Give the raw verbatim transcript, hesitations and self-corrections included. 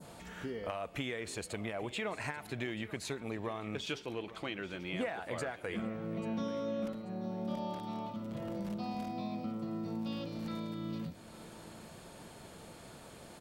uh, P A system, yeah, which you don't have to do. You could certainly run. It's just a little cleaner than the amplifier. Yeah, exactly. Yeah.